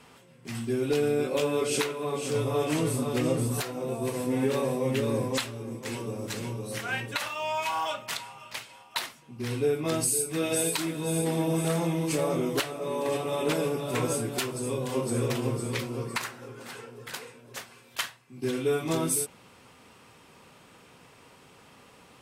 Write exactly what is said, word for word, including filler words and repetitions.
دل عاشقم هنوز در خواب یاد دل مست دیوانم کربلا رفت دل مست